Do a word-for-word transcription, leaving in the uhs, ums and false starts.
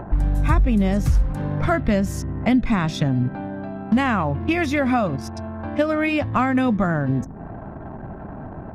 happiness, purpose, and passion. Now, here's your host, Hillary Arno Burns.